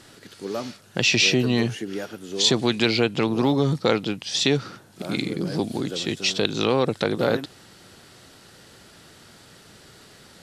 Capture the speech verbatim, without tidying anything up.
ощущение, все будут держать друг друга, каждый всех, и вы будете читать Зоар и так далее.